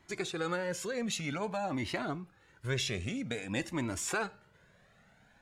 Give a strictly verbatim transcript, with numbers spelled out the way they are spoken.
המוזיקה של המאה ה-עשרים שהיא לא באה משם, ושהיא באמת מנסה